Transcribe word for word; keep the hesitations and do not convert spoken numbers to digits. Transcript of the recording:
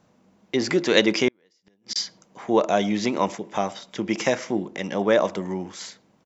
It's good to educate residents who are using on footpaths to be careful and aware of the rules